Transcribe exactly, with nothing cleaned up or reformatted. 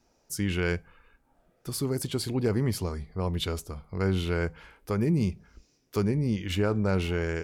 si, že to sú veci, čo si ľudia vymysleli veľmi často. Vieš, že to není, to není žiadna, že